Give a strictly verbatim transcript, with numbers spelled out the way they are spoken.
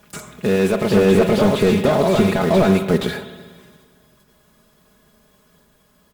Zapraszam, zapraszam Cię do odcinka o landing page'ach.